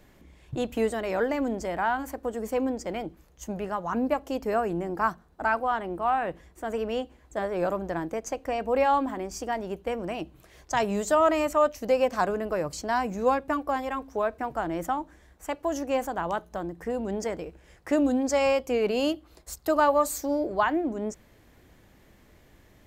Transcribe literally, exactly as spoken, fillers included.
이 비유전의 연례 문제랑 세포주기 세 문제는 준비가 완벽히 되어 있는가라고 하는 걸 선생님이 자, 여러분들한테 체크해 보렴 하는 시간이기 때문에 자, 유전에서 주되게 다루는 거 역시나 유월 평가안이랑 구월 평가안에서 세포주기에서 나왔던 그 문제들, 그 문제들이 수특하고 수완 문제